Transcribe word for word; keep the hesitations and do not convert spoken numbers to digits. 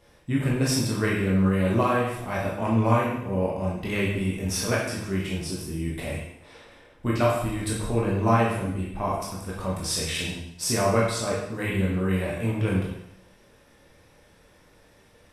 You can listen to Radio Maria live either online or on D A B in selected regions of the U K. We'd love for you to call in live and be part of the conversation. See our website, Radio Maria England.